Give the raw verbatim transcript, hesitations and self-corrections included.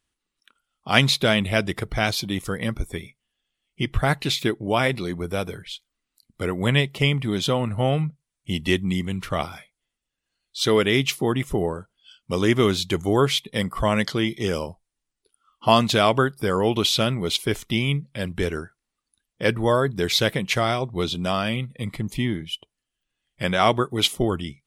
Einstein had the capacity for empathy. He practiced it widely with others, but when it came to his own home, he didn't even try. So at age forty-four, Maliva was divorced and chronically ill. Hans Albert, their oldest son, was fifteen and bitter. Edward, their second child, was nine and confused. And Albert was forty,